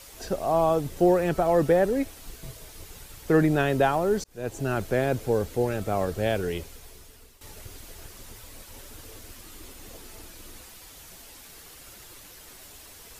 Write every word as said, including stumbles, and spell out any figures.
uh, four amp hour battery, thirty-nine dollars. That's not bad for a four amp hour battery.